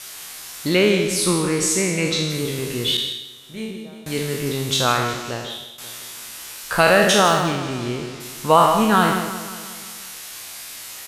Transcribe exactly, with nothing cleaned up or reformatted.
Leyl Suresi Necm yirmi bir yirmi birinci ayetler. Kara cahilliği, vahyin ayet.